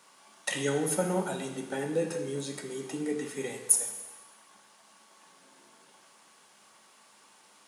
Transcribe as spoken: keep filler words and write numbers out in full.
Trionfano all'Independent Music Meeting di Firenze.